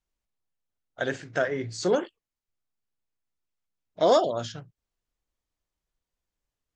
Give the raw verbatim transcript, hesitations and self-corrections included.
الف بتاع ايه؟ سولار. اه عشان